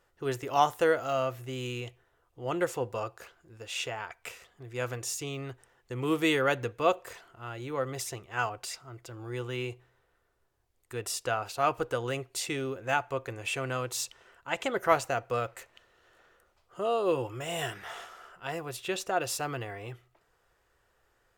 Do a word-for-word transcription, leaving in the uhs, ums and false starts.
who is the author of the wonderful book, The Shack. And if you haven't seen the movie or read the book, uh, you are missing out on some really good stuff. So I'll put the link to that book in the show notes. I came across that book, oh man, I was just out of seminary,